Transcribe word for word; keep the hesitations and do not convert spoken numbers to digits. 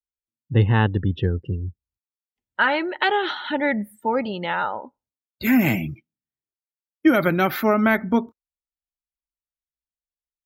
They had to be joking. I'm at one hundred forty now. Dang. You have enough for a MacBook